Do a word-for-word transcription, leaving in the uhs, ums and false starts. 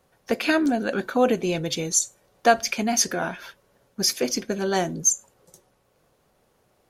The camera that recorded the images, dubbed kinetograph, was fitted with a lens.